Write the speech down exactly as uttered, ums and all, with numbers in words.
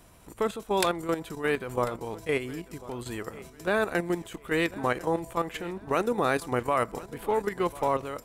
First of all, I'm going to create a variable a equals zero. Then I'm going to create my own function, randomize my variable. Before we go further,